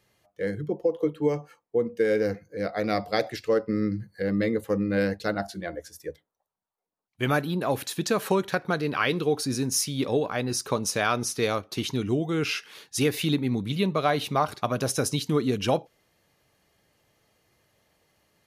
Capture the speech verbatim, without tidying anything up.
der Hypoport-Kultur und äh, einer breit gestreuten äh, Menge von äh, kleinen Aktionären existiert. Wenn man Ihnen auf Twitter folgt, hat man den Eindruck, Sie sind C E O eines Konzerns, der technologisch sehr viel im Immobilienbereich macht, aber dass das nicht nur Ihr Job